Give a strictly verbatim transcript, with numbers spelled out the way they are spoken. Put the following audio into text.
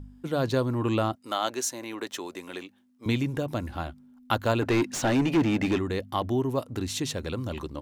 രാജാവിനോടുള്ള നാഗസേനയുടെ ചോദ്യങ്ങളിൽ മിലിന്ദ പൻഹ അക്കാലത്തെ സൈനികരീതികളുടെ അപൂർവ ദൃശ്യശകലം നൽകുന്നു.